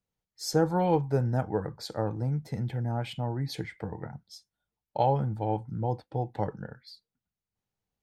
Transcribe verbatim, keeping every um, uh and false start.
Several of the networks are linked to international research programs, all involve multiple partners.